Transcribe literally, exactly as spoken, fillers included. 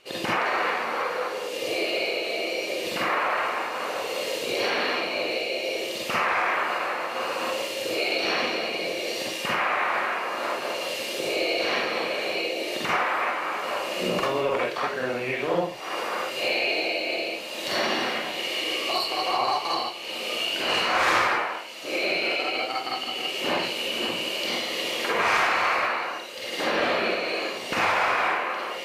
A little bit quicker than usual.